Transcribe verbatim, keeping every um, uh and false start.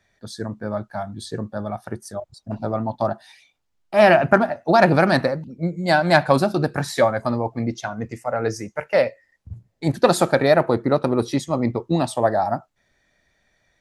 si rompeva il cambio, si rompeva la frizione, si rompeva il motore. Era, per me, guarda che veramente mi ha, mi ha causato depressione quando avevo quindici anni tifare all'Esi, perché in tutta la sua carriera poi pilota velocissimo, ha vinto una sola gara,